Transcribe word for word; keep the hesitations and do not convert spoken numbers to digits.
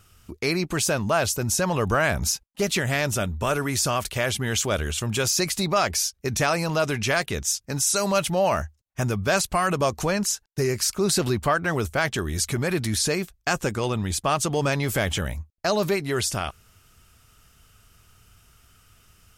eighty percent less than similar brands. Get your hands on buttery soft cashmere sweaters from just sixty bucks, Italian leather jackets, and so much more. And the best part about Quince, they exclusively partner with factories committed to safe, ethical, and responsible manufacturing. Elevate your style.